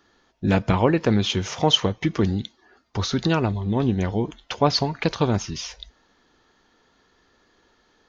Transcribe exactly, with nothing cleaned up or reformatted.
La parole est à Monsieur François Pupponi, pour soutenir l'amendement numéro trois cent quatre-vingt-six.